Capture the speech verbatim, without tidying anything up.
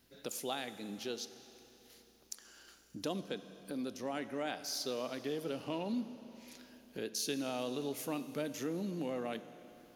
the flag and just dump it in the dry grass. So I gave it a home. It's in our little front bedroom where I